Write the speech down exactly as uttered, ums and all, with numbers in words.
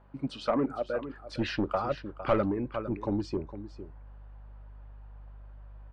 Zusammenarbeit zwischen Rat, Parlament und Kommission.